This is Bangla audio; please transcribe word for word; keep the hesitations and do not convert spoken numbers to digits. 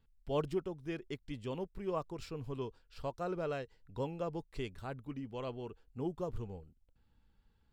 পর্যটকদের একটি জনপ্রিয় আকর্ষণ হল সকালবেলায় গঙ্গা বক্ষে ঘাটগুলি বরাবর নৌকা ভ্রমণ।